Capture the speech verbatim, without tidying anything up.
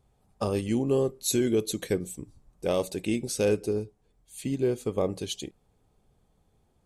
Arjuna zögert zu kämpfen, da auf der Gegenseite viele Verwandte stehen.